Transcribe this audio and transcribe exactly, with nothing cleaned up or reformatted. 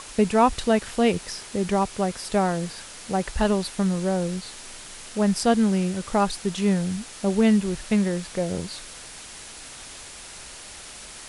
They dropped like flakes, they dropped like stars, like petals from a rose, when suddenly across the June a wind with fingers goes.